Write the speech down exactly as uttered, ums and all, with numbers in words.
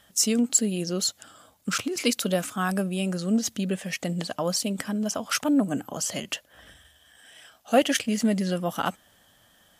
Beziehung zu Jesus und schließlich zu der Frage, wie ein gesundes Bibelverständnis aussehen kann, das auch Spannungen aushält. Heute schließen wir diese Woche ab